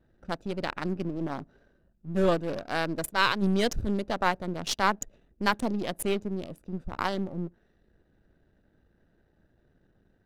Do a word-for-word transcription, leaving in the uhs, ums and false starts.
Quartier wieder angenehmer würde. Ähm, das war animiert von Mitarbeitern der Stadt. Nathalie erzählte mir, es ging vor allem um